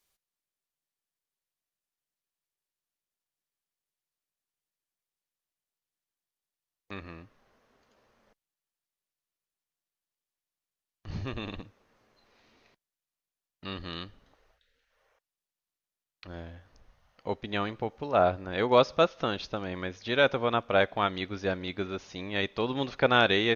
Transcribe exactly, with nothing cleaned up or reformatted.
Uhum. Uhum. É. Opinião impopular, né? Eu gosto bastante também, mas direto eu vou na praia com amigos e amigas assim, aí todo mundo fica na areia